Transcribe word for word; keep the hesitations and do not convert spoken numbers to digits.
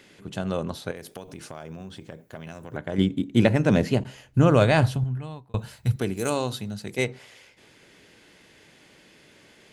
escuchando, no sé, Spotify, música, caminando por la calle, y, y la gente me decía, no lo hagas, sos un loco, es peligroso y no sé qué.